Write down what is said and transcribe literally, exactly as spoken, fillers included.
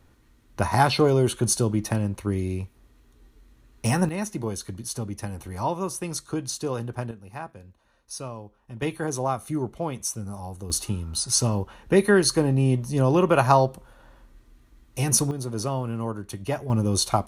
The Hash Oilers could still be ten and three. And the Nasty Boys could be, still be ten and three. All of those things could still independently happen. So, and Baker has a lot fewer points than all of those teams. So Baker is going to need, you know, a little bit of help and some wins of his own in order to get one of those top